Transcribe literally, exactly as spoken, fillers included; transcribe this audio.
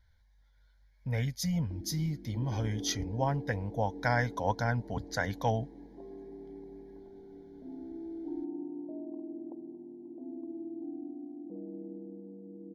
你知唔知點去荃灣定國街嗰間缽仔糕？